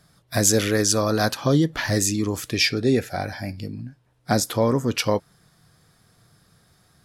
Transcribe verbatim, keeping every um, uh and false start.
از رذالت‌های پذیرفته شده فرهنگمونه، از تعارف و چاپ